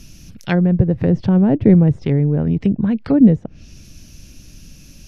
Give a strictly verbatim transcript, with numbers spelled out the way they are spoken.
I remember the first time I drew my steering wheel and you think, my goodness,